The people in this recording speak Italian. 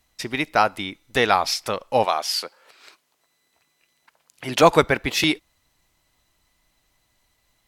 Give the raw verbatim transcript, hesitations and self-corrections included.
possibilità di The Last of Us. Il gioco è per P C